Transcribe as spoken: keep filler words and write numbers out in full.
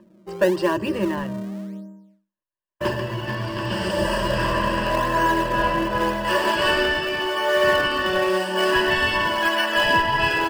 पंजाबी दे नाल।